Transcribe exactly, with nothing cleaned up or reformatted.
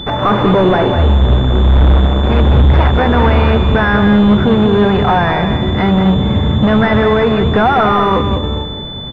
possible life. You can't run away from who you really are, and no matter where you go,